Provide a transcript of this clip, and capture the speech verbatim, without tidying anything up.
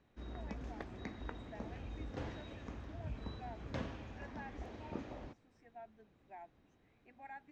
Sociedade de Advogados, embora